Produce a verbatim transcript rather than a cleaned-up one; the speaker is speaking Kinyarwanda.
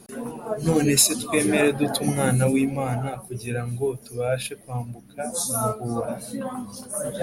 none se twemere dute umwana w'imana kugira ngo tubashe kwambuka umuhora?